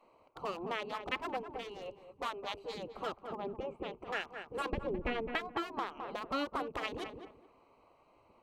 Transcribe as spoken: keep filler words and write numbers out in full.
ของนายกรัฐมนตรีบนเวทีคอป ยี่สิบหก ค่ะรวมไปถึงการตั้งเป้าหมายแล้วก็กลไกที่